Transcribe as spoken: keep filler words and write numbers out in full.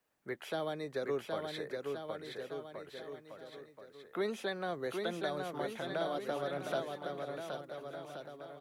વિકસાવવાની જરૂર પડશે જરૂર પડશે જરૂર પડશે ક્વીન્સલેન્ડના વેસ્ટર્ન ડાઉન્સમાં ઠંડા વાતાવરણ વાતાવરણ વાતાવરણ